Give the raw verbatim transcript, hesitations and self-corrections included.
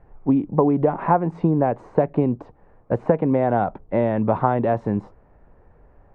We but we don't, haven't seen that second that second man up, and behind Essence.